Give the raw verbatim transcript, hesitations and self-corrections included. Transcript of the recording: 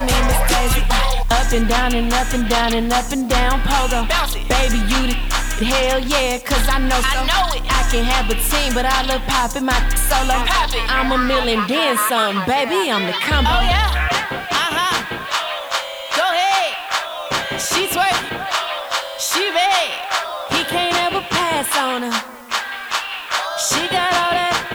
me Miss Daisy. Up and down and up and down and up and down pogo. Baby, you the hell yeah, cause I know so. I know it. I can have a team, but I love poppin' my solo. Poppin'. I'm a million then some, baby, I'm the combo. Oh yeah, uh-huh. Go ahead. She twerk, she bad. He can't ever pass on her. She got all that